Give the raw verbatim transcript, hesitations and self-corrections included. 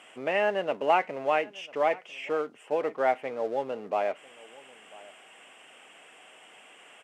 Man in a black and white striped shirt photographing a woman by a